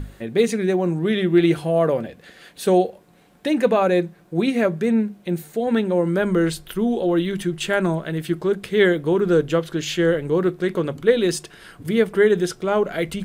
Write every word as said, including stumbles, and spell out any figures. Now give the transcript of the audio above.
And basically, they went really, really hard on it. So think about it. We have been informing our members through our YouTube channel. And if you click here, go to the JobSkills Share and go to click on the playlist. We have created this Cloud I T